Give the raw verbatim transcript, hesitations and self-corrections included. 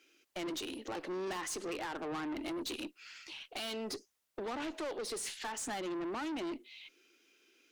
energy, like massively out of alignment energy. And what I thought was just fascinating in the moment